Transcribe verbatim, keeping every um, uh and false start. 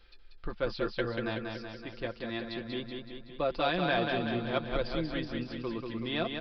Professor Karanek, the captain answered me, but I imagine you have pressing reasons for looking me up.